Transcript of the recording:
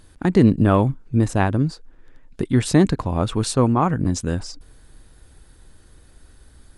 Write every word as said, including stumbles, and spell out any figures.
I didn't know, Miss Addams, that your Santa Claus was so modern as this.